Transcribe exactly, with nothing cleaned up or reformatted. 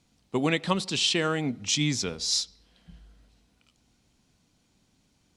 But when it comes to sharing Jesus,